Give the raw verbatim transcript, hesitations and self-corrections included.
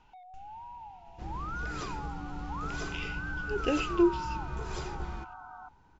дождусь.